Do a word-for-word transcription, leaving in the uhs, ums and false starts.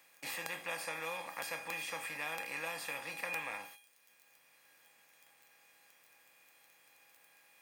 Il se déplace alors à sa position finale et lance un ricanement.